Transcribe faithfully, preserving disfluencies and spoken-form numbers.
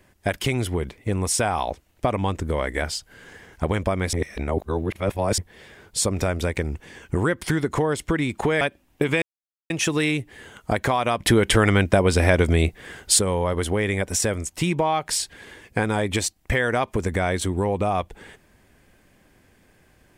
at Kingswood in LaSalle about a month ago, I guess. I went by myself. Sometimes I can rip through the course pretty quick, but eventually I caught up to a tournament that was ahead of me. So I was waiting at the seventh tee box, and I just paired up with the guys who rolled up.